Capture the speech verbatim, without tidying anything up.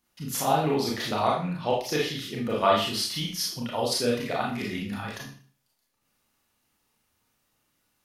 Zahllose Klagen, hauptsächlich im Bereich Justiz und auswärtige Angelegenheiten.